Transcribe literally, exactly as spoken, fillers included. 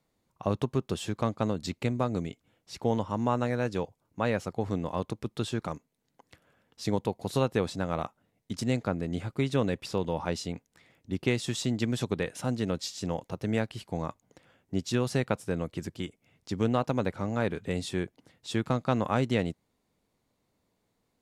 アウトプット習慣化の実験番組、思考のハンマー投げラジオ、毎朝ごふんのアウトプット習慣。仕事、子育てをしながら、いちねんかんでにひゃく以上のエピソードを配信。理系出身事務職でさん児の父の立見明彦が、日常生活での気づき、自分の頭で考える練習、習慣化のアイディアに